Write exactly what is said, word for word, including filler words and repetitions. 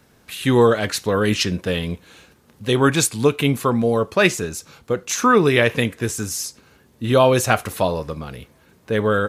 pure exploration thing. They were just looking for more places. But truly, I think this is, you always have to follow the money. They were